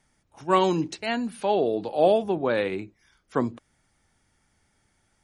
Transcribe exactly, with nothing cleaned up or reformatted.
grown tenfold all the way from